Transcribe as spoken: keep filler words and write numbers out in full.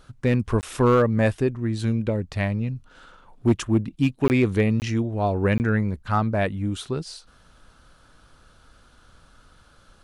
then prefer a method, resumed D'Artagnan, which would equally avenge you while rendering the combat useless?